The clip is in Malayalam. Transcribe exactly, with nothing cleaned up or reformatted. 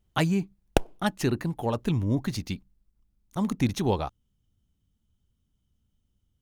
അയ്യേ, ആ ചെറുക്കൻ കുളത്തിൽ മൂക്ക് ചീറ്റി. നമുക്ക് തിരിച്ചു പോകാ.